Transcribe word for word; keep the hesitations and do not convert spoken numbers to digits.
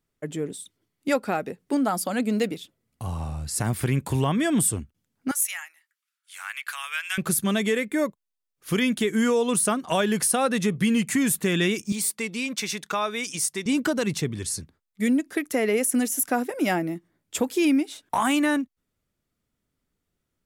harcıyoruz. Yok abi, bundan sonra günde bir. Aa, sen Frink kullanmıyor musun? Nasıl yani? Yani kahvenden kısmına gerek yok. Frink'e üye olursan aylık sadece bin iki yüz T L'ye istediğin çeşit kahveyi istediğin kadar içebilirsin. Günlük kırk T L'ye sınırsız kahve mi yani? Çok iyiymiş. Aynen.